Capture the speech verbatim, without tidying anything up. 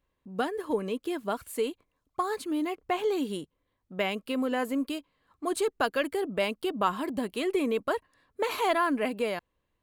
بند ہونے کے وقت سے پانچ منٹ پہلے ہی بینک کے ملازم کے مجھے پکڑ کر بینک کے باہر دھکیل دینے پر میں حیران رہ گیا۔